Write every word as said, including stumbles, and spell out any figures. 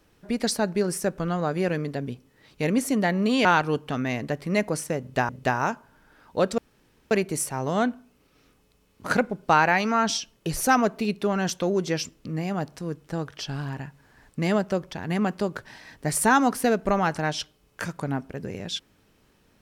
Pitaš sad bi li sve ponovila, vjeruj mi da bi. Jer mislim da nije stvar u tome da ti neko sve da, da, otvoriti salon, hrpu para imaš i samo ti to nešto uđeš, nema tu tog čara. Nema tog čara, nema tog da samog sebe promatraš kako napreduješ.